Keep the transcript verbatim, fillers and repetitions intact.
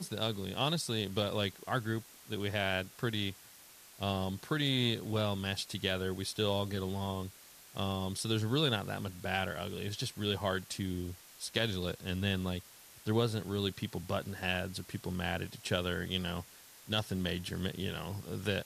the ugly, honestly, but like our group that we had pretty, um, pretty well meshed together. We still all get along. Um, so there's really not that much bad or ugly. It's just really hard to schedule it. And then like, there wasn't really people butting heads or people mad at each other, you know, nothing major, you know, that